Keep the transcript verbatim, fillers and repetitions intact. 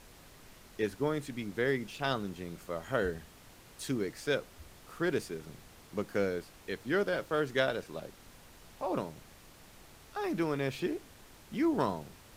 it's going to be very challenging for her to accept criticism, because if you're that first guy that's like, hold on, I ain't doing that shit, you wrong,